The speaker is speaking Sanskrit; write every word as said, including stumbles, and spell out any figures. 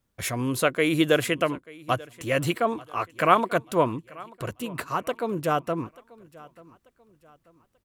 प्रशंसकैः दर्शितम् अत्यधिकम् आक्रामकत्वं प्रतिघातकं जातम्।